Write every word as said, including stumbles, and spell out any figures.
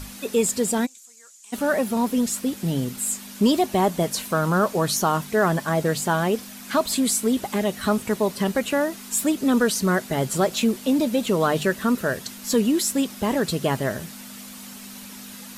is designed for your ever-evolving sleep needs. Need a bed that's firmer or softer on either side? Helps you sleep at a comfortable temperature? Sleep Number Smart Beds let you individualize your comfort so you sleep better together.